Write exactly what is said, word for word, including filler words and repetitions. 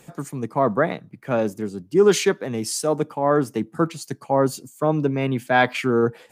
from the car brand, because there's a dealership and they sell the cars. They purchase the cars from the manufacturer.